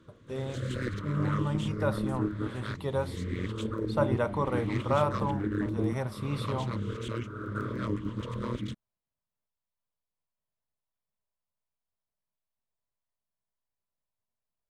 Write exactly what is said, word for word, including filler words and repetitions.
de una invitación. No sé si quieras salir a correr un rato, hacer ejercicio.